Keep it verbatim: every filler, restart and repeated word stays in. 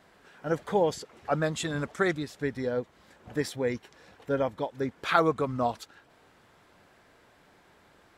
And of course, I mentioned in a previous video this week that I've got the Paragon knot.